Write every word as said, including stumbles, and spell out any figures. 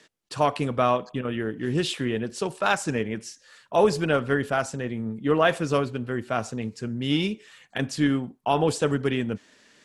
talking about, you know, your, your history. And it's so fascinating. It's always been a very fascinating, your life has always been very fascinating to me and to almost everybody in the